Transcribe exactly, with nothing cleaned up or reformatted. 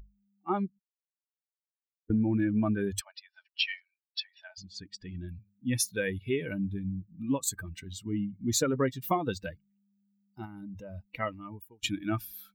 I'm the morning of Monday the twentieth of June two thousand sixteen, and yesterday here and in lots of countries we, we celebrated Father's Day. And uh, Karen and I were fortunate enough